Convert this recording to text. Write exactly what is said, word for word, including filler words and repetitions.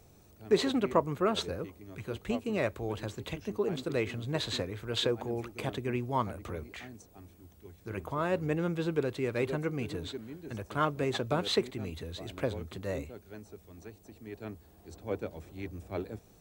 This isn't a problem for us, though, because Peking Airport has the technical installations necessary for a so-called Category one approach. The required minimum visibility of eight hundred meters and a cloud base above sixty meters is present today.